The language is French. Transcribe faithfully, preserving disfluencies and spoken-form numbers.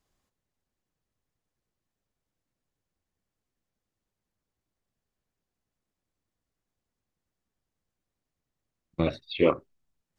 Ouais, c'est sûr.